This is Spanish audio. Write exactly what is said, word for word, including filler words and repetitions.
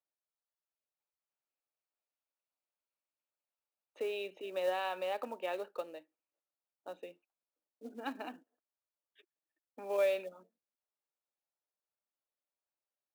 Sí, sí, me da me da como que algo esconde, así. Bueno.